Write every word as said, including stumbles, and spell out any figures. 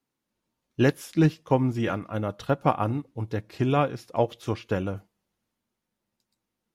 Letztlich kommen sie an einer Treppe an und der Killer ist auch zur Stelle.